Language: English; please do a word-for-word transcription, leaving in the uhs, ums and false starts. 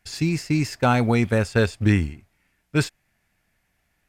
C C Skywave S S B. This